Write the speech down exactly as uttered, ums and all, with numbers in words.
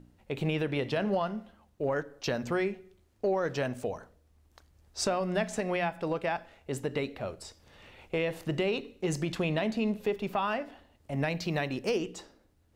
It can either be a Gen one, or Gen three, or a Gen four. So the next thing we have to look at is the date codes. If the date is between nineteen fifty-five and nineteen ninety-eight,